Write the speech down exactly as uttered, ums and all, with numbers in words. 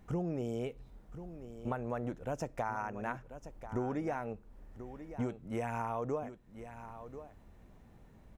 พรุ่งนี้พรุ่งนี้มันวันหยุดราชการนะรู้หรือยังหยุดยาวด้วยหยุดยาวด้วย